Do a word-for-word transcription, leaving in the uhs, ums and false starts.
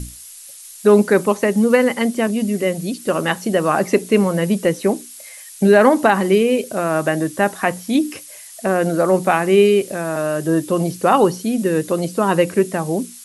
Donc, pour cette nouvelle interview du lundi, je te remercie d'avoir accepté mon invitation. Nous allons parler euh, ben, de ta pratique, euh, nous allons parler euh, de ton histoire aussi, de ton histoire avec le tarot.